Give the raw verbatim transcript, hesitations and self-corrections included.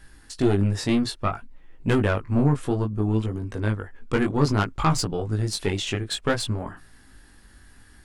stood in the same spot, no doubt more full of bewilderment than ever, but it was not possible that his face should express more.